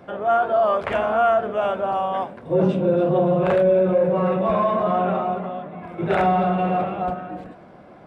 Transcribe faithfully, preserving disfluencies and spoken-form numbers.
کربلا کربلا خوش به